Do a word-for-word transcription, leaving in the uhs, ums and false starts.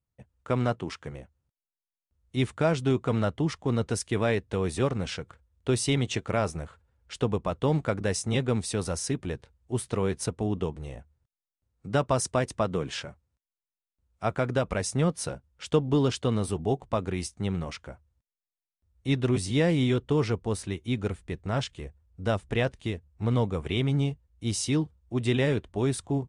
комнатушками. И в каждую комнатушку натаскивает то зернышек, то семечек разных, чтобы потом, когда снегом все засыплет, устроиться поудобнее. Да поспать подольше. А когда проснется, чтоб было что на зубок погрызть немножко. И друзья ее тоже после игр в пятнашки, да в прятки, много времени и сил уделяют поиску